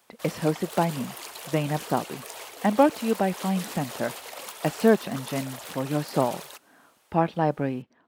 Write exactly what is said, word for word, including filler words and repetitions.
is hosted by me, Zainab Zawi, and brought to you by Find Center, a search engine for your soul. Part Library,